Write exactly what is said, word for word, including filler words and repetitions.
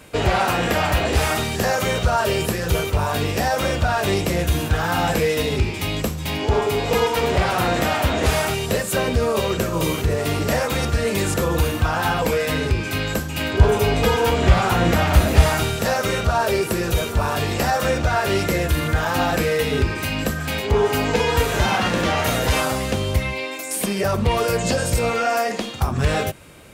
Everybody feel the party, everybody getting naughty. Oh, oh, yeah, yeah, yeah. It's a new, new day, everything is going my way. Oh, oh, yeah, yeah, yeah. Everybody feel the party, everybody getting naughty. Oh, oh, yeah, yeah, yeah. See, I'm more than just alright, I'm happy.